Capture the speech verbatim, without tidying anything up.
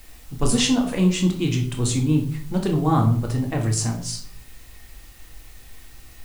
The position of ancient Egypt was unique, not in one, but in every sense.